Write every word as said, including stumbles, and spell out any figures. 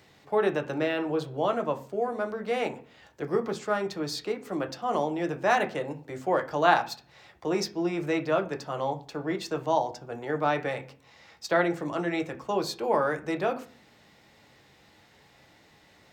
Reported that the man was one of a four-member gang. The group was trying to escape from a tunnel near the Vatican before it collapsed. Police believe they dug the tunnel to reach the vault of a nearby bank. Starting from underneath a closed store, they dug